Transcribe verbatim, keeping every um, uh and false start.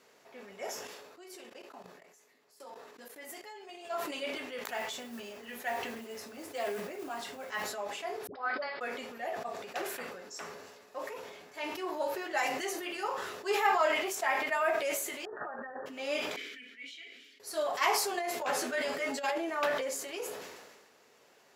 is which will be complex. So the physical meaning of negative refraction mean refractive index means there will be much more absorption for that particular optical frequency. Okay, thank you. Hope you like this video. We have already started our test series for the NET preparation. So as soon as possible you can join in our test series.